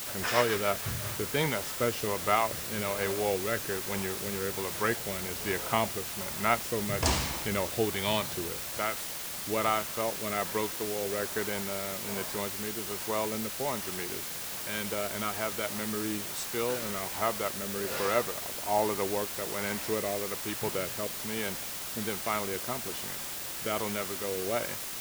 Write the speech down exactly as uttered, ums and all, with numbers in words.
I can tell you that the thing that's special about, you know, a world record when you're when you're able to break one is the accomplishment, not so much, you know, holding on to it. That's what I felt when I broke the world record in uh, in the two hundred meters as well in the four hundred meters, and uh, and I have that memory still, and I'll have that memory forever. All of the work that went into it, all of the people that helped me, and and then finally accomplishing it. That'll never go away.